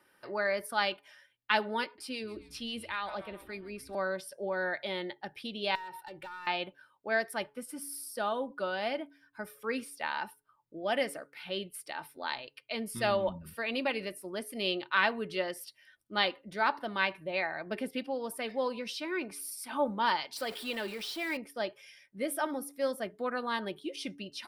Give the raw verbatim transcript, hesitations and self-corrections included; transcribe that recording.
where it's like, I want to tease out like in a free resource or in a P D F, a guide, where it's like, this is so good, her free stuff. What is her paid stuff like? And so mm. for anybody that's listening, I would just like drop the mic there, because people will say, well, you're sharing so much. Like, you know, you're sharing like, this almost feels like borderline, like you should be